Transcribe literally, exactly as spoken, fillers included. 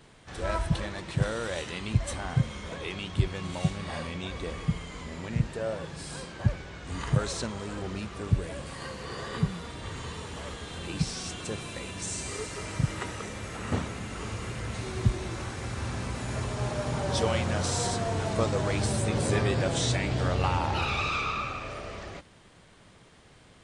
Death can occur at any time, at any given moment, on any day. And when it does, you personally will meet the Wraith. Face to face. Join us for the Wraith's exhibit of Shangri-La.